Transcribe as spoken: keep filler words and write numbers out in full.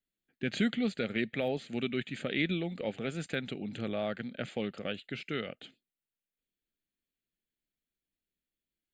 Der Zyklus der Reblaus wurde durch die Veredelung auf resistente Unterlagen erfolgreich gestört.